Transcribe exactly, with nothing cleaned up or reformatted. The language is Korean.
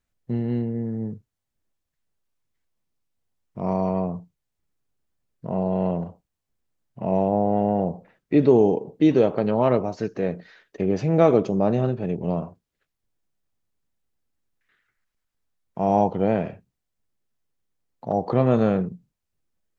음, 아, 어, 어, B도, B도 약간 영화를 봤을 때 되게 생각을 좀 많이 하는 편이구나. 아, 그래. 어, 그러면은